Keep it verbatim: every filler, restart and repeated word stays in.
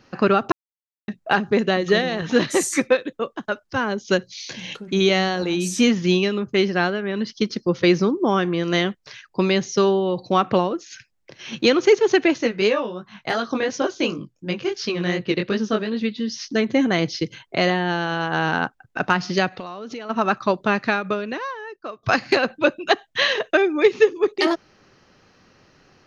A coroa passa. A verdade é essa. A coroa passa. E a Ladyzinha não fez nada menos que, tipo, fez um nome, né? Começou com aplauso. E eu não sei se você percebeu, ela começou assim, bem quietinho, né? Que depois eu só vi nos vídeos da internet. Era a parte de aplauso e ela falava Copacabana, Copacabana. Foi muito bonito. Ela